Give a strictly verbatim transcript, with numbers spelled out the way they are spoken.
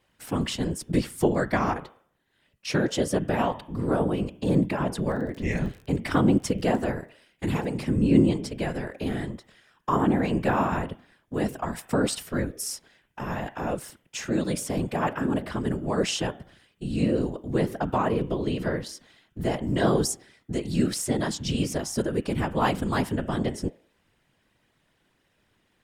functions before God. Church is about growing in God's word yeah. and coming together and having communion together and honoring God with our first fruits uh, of truly saying, God, I want to come and worship you with a body of believers that knows that you sent us Jesus so that we can have life and life in abundance.